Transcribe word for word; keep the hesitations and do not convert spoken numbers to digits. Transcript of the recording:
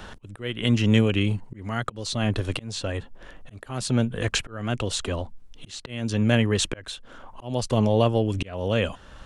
with great ingenuity, remarkable scientific insight, and consummate experimental skill, he stands in many respects almost on a level with Galileo.